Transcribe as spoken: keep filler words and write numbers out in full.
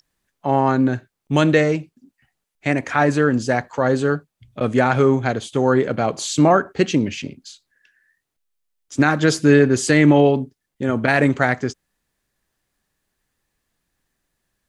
on Monday, Hannah Kaiser and Zach Kreiser of Yahoo had a story about smart pitching machines. It's not just the, the same old, you know, batting practice.